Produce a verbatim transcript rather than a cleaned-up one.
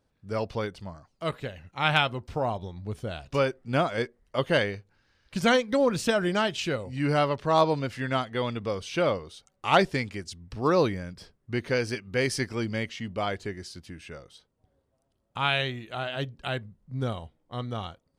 They'll play it tomorrow. Okay. I have a problem with that. But no, it, okay. Because I ain't going to Saturday night show. You have a problem if you're not going to both shows. I think it's brilliant because it basically makes you buy tickets to two shows. I, I, I, I no, I'm not.